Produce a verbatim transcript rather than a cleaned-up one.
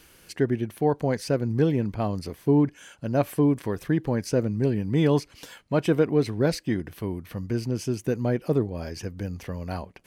distributed four point seven million pounds of food, enough food for three point seven million meals. Much of it was rescued food from businesses that might otherwise have been thrown out.